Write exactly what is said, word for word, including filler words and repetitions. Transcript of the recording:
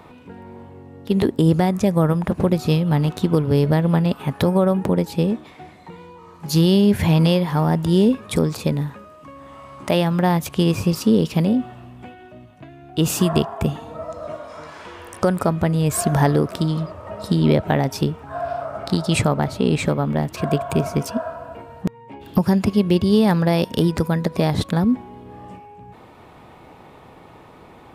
কিন্তু এবার যা গরমটা পড়েছে মানে কি বলবো, এবার মানে এত গরম পড়েছে যে ফ্যানের হাওয়া দিয়ে চলছে না। তাই আমরা আজকে এসেছি এখানে এসি দেখতে, কোন কোম্পানি এসি ভালো, কি কি ব্যাপার আছে, কি কি সব আছে, এইসব আমরা আজকে দেখতে এসেছি। ওখান থেকে বেরিয়ে আমরা এই দোকানটাতে আসলাম।